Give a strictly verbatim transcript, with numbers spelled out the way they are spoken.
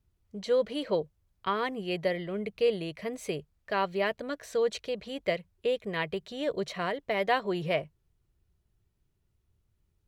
जो भी हो, आन येदरलुंड के लेखन से, काव्यात्मक सोच के भीतर, एक नाटकीय उछाल पैदा हुई है